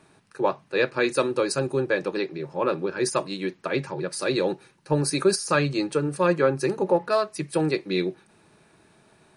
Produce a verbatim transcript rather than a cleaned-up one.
佢話第一批針對新冠病毒嘅疫苗可能會喺十二月底投入使用，同時佢誓言盡快讓整個國家接種疫苗。